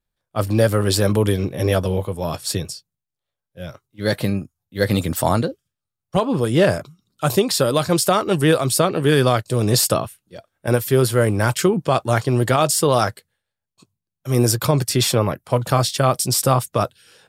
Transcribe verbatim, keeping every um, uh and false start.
I've never resembled in any other walk of life since. Yeah. You reckon you reckon you can find it? Probably, yeah. I think so. Like I'm starting to real I'm starting to really like doing this stuff. Yeah. And it feels very natural. But like in regards to like, I mean, there's a competition on like podcast charts and stuff, but